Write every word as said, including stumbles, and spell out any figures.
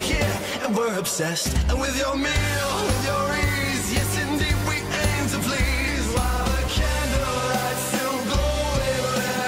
Yeah, and we're obsessed. And with your meal, with your ease, yes indeed we aim to please. While the candlelight still